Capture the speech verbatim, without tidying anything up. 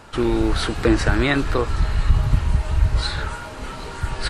su, su pensamiento,